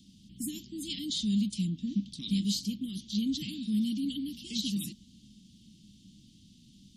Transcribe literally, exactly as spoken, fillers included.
Sagten Sie ein Shirley Temple? Der besteht nur aus Ginger Ale, Grenadine und einer Kirsche.